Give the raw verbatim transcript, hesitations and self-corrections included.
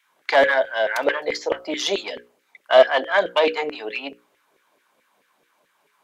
كان عملًا استراتيجيًا. الآن بايدن يريد